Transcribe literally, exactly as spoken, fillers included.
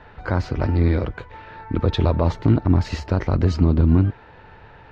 casă la New York, după ce la Boston am asistat la deznodământ